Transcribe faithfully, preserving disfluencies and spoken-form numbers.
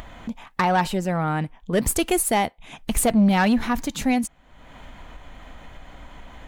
Eyelashes are on, lipstick is set, except now you have to trans